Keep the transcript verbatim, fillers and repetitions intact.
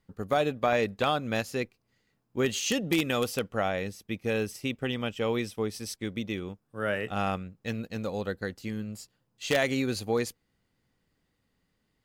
provided by Don Messick, which should be no surprise because he pretty much always voices Scooby-Doo. Right. Um, in, in the older cartoons. Shaggy was voiced